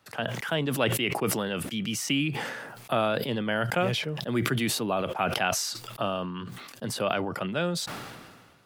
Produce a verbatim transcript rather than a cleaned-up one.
kind of, kind of like the equivalent of B B C uh, in America. Yeah, sure. And we produce a lot of podcasts. Um, and so I work on those.